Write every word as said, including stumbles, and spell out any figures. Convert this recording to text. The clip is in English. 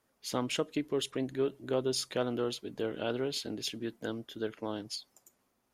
Some shopkeepers print goddess calendars with their address and distribute them to their clients.